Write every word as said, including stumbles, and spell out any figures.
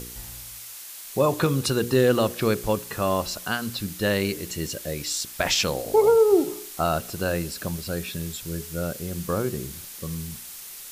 Welcome to the Dear Lovejoy podcast, and today it is a special. Uh, today's conversation is with uh, Ian Brodie from